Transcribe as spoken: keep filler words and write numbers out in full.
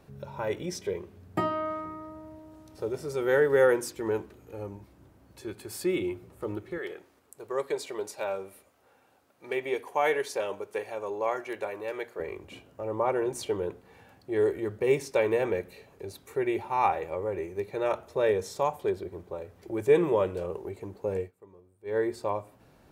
a high E string. So this is a very rare instrument um, to, to see from the period. The Baroque instruments have maybe a quieter sound, but they have a larger dynamic range. On a modern instrument, your, your bass dynamic is pretty high already. They cannot play as softly as we can play. Within one note, we can play from a very soft